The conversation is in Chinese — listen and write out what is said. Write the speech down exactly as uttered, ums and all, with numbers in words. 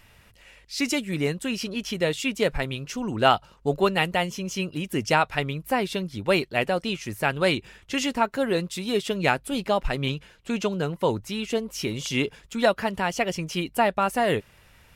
世界羽联最新一期的世界排名出炉了，我国男单新星李梓嘉排名再升一位，来到第十三位，这是他个人职业生涯最高排名，最终能否跻身前十，就要看他下个星期在巴塞尔